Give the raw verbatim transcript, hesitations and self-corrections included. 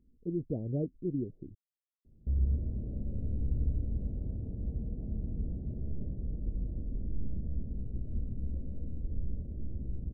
It is downright idiocy.